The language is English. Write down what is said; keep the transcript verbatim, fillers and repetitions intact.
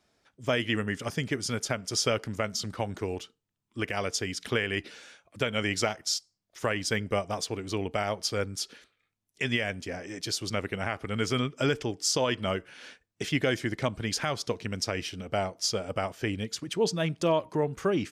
Vaguely removed. I think it was an attempt to circumvent some Concorde legalities, clearly. I don't know the exact phrasing, but that's what it was all about. And in the end, yeah, it just was never going to happen. And as a, a little side note, if you go through the company's house documentation about uh, about Phoenix, which was named Dark Grand Prix